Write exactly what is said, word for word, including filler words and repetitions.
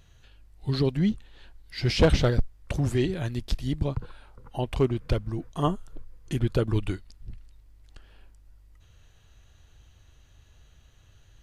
Aujourd'hui, je cherche à trouver un équilibre entre le tableau un et le tableau deux.